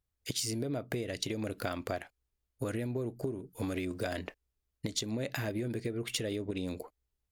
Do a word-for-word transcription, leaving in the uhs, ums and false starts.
Ekizimbe Mapeera kiri omuri Kampala, orurembo rukuru omuri Uganda, ni kimwe aha byombeko ebirikukirayo oburingwa.